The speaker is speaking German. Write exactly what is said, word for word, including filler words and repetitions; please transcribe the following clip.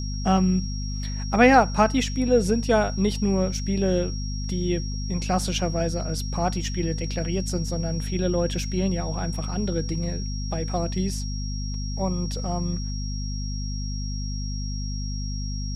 Ähm, aber ja, Partyspiele sind ja nicht nur Spiele, die in klassischer Weise als Partyspiele deklariert sind, sondern viele Leute spielen ja auch einfach andere Dinge bei Partys. Und ähm,